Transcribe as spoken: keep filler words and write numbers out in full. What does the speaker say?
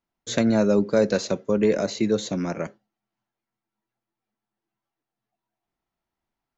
usaina dauka eta zapore azido samarra.